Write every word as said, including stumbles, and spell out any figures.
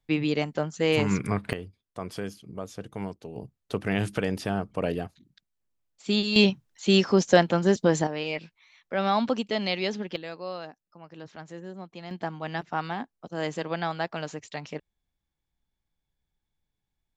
vivir. Entonces, Mm, ok, entonces va a ser como tu, tu primera experiencia por allá. sí, sí, justo. Entonces, pues a ver, pero me da un poquito de nervios porque luego como que los franceses no tienen tan buena fama, o sea, de ser buena onda con los extranjeros.